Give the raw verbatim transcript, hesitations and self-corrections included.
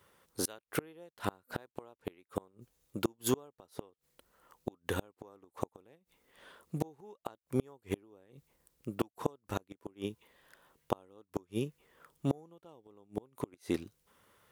যাত্ৰীৰে ঠাহ খাই পৰা ফেৰীখন ডুব যোৱাৰ পাছত উদ্ধাৰ পোৱা লোকসকলে বহু আত্মীয়ক হেৰুৱাই দুখত ভাগি পৰি পাৰত বহি মৌনতা অৱলম্বন কৰিছিল।